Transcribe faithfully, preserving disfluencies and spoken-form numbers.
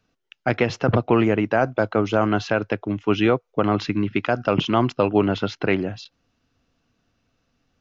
Aquesta peculiaritat va causar una certa confusió quant al significat dels noms d'algunes estrelles.